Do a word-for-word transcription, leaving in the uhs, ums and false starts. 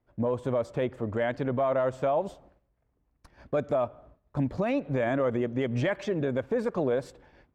most of us take for granted about ourselves. But the complaint then, or the, the objection to the physicalist,